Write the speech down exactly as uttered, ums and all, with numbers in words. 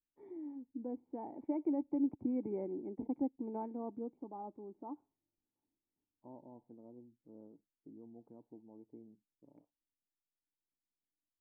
بس في اكلات تاني كتير، يعني انت شكلك من النوع اللي هو بيطلب على طول، صح؟ اه اه، في الغالب آه، في اليوم ممكن اطلب مرتين.